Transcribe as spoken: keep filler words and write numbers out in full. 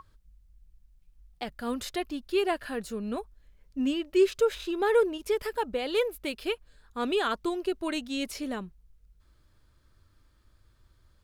অ্যাকাউন্টটা টিকিয়ে রাখার জন্য নির্দিষ্ট সীমারও নীচে থাকা ব্যালেন্স দেখে আমি আতঙ্কে পড়ে গিয়েছিলাম।